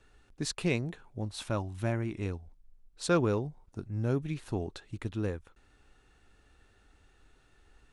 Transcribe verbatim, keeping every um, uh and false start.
This king once fell very ill, so ill that nobody thought he could live.